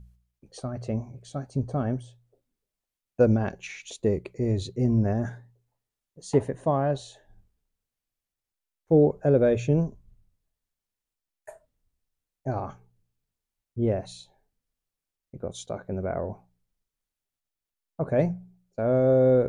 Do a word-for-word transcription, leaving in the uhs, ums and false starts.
Exciting, exciting times. The matchstick is in there. Let's see if it fires. Full elevation. Ah, yes. It got stuck in the barrel. Okay, so